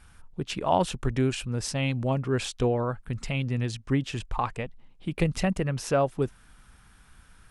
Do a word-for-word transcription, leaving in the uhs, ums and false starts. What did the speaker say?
which he also produced from the same wondrous store contained in his breeches pocket, he contented himself with